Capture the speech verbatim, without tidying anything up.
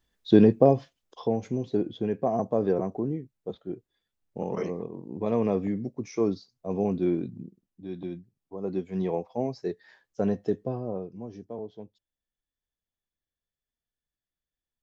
Ce n'est pas, franchement, ce, ce n'est pas un pas vers l'inconnu, parce que Oui, on, euh, voilà, on a vu beaucoup de choses avant de, de, de- voilà, de venir en France et ça n'était pas, moi, j'ai pas ressenti